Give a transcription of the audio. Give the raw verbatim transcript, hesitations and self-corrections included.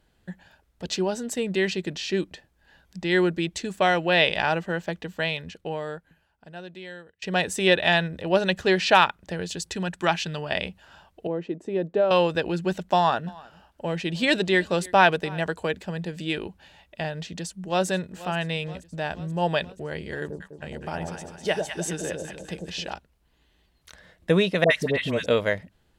but she wasn't seeing deer she could shoot. The deer would be too far away, out of her effective range, or another deer, she might see it and it wasn't a clear shot. There was just too much brush in the way. Or she'd see a doe that was with a fawn. Or she'd hear the deer close by, but they'd never quite come into view. And she just wasn't finding that moment where your, you know, your body's like, yes, this is it. I can take this shot. The week of expedition was over,